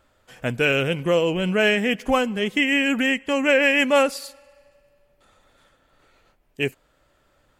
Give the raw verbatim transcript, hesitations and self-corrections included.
and then grow enraged when they hear ignoramus. If